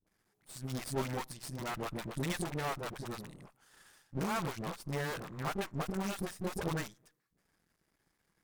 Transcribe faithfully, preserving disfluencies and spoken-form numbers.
změnit svou moc, si dělat matku, něco udělat, aby se to změnilo. Druhá možnost je, máte, máte možnost něco odejít.